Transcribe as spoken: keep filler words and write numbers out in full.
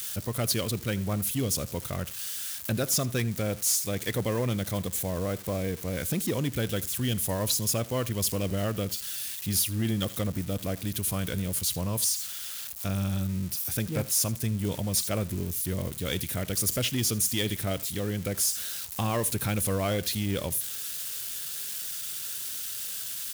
sideboard cards, you're also playing one fewer sideboard card. And that's something that's like Echo Baronin accounted for, right? By, by I think he only played like three and four offs in the sideboard. He was well aware that he's really not going to be that likely to find any of his one offs. And I think yeah. that's something you almost gotta do with your, your eighty card decks, especially since the eighty card Yorion decks are of the kind of variety of